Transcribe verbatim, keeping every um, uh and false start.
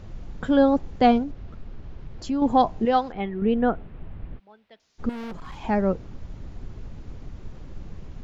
Claire Tang, Chew Hock Leong and Renard Montague Harrod.